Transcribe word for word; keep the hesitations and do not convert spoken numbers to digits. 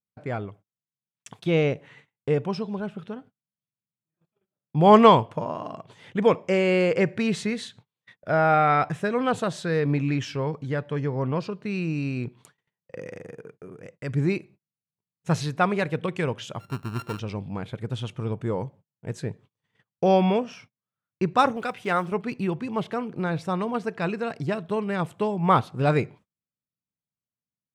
κάτι άλλο. Και ε, πόσο έχουμε γράψει μέχρι τώρα? Μόνο. Πω. Λοιπόν, ε, επίσης α, θέλω να σας ε, μιλήσω για το γεγονός ότι ε, επειδή θα συζητάμε για αρκετό καιρό αυτή τη δύσκολη σεζόν που μάλιστα, αρκετά σας προειδοποιώ, έτσι. Όμως υπάρχουν κάποιοι άνθρωποι οι οποίοι μας κάνουν να αισθανόμαστε καλύτερα για τον εαυτό μας. Δηλαδή,